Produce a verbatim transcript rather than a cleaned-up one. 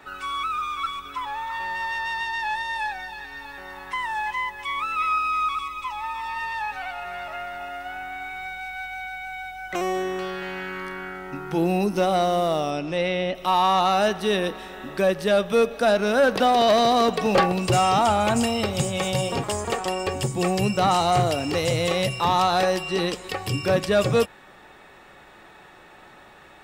बूंदा ने आज गजब कर दो, बूंदा ने बूंदा ने आज गजब